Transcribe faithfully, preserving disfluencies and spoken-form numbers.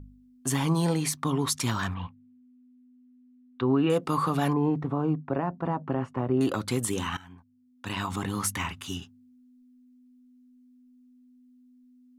Zhnili spolu s telami. Tu je pochovaný tvoj pra, pra, pra starý otec Ján, prehovoril Starký.